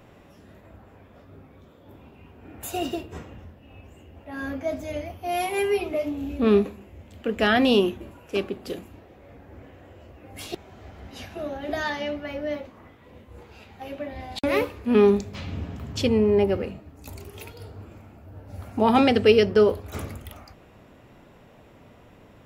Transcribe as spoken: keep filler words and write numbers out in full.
ఇప్పుడు కానీ చేపించు. చిన్నగా పోయి మొహం మీద పోయొద్దు.